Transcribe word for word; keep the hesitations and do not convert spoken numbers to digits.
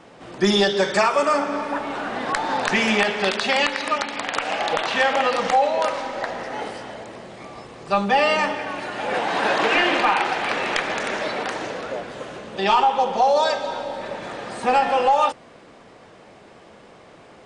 Be it the governor, be it the chancellor, the chairman of the board, the mayor, anybody. The Honorable Boyd, Senator Lawson.